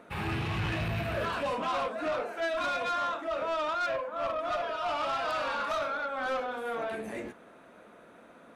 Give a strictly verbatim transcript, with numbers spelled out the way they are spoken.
Go, go, go, go, go, go, go, go, go, go, go, go, go, go, go, go, go, go, go, go, go, go, go, go, go, go, go, go, go, go, go, go, go, go, go, go, go, go, go, go, go, go, go, go, go, go, go, go, go, go, go, go, go, go, go, go, go, go, go, go, go, go,